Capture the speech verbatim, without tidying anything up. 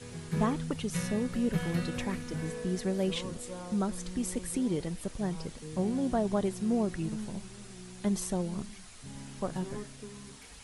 That which is so beautiful and attractive as these relations must be succeeded and supplanted only by what is more beautiful, and so on, forever.